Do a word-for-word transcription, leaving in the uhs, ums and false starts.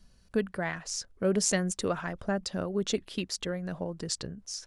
Good grass. Road ascends to a high plateau, which it keeps during the whole distance.